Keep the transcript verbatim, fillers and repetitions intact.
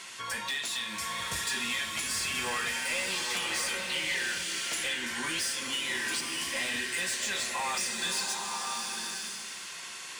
addition to the M P C or to any piece of gear in recent years, and it's just awesome. This is